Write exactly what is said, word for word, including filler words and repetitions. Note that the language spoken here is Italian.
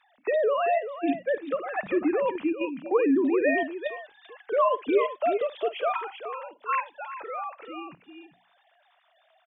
Quello è il personaggio di Rocky in quell'universo. Rocky è stato associato a Rocky.